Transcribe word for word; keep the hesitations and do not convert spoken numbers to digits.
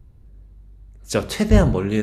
진짜 최대한 멀리